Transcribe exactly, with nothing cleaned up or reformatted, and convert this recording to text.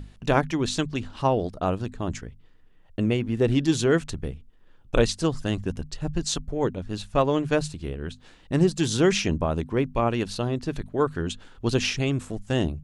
The doctor was simply howled out of the country, and maybe that he deserved to be. But I still think that the tepid support of his fellow investigators and his desertion by the great body of scientific workers was a shameful thing,